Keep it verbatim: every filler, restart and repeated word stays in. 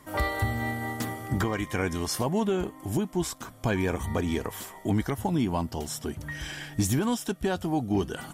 Говорит Радио Свобода, выпуск «Поверх барьеров». У микрофона Иван Толстой. С девяносто пятого года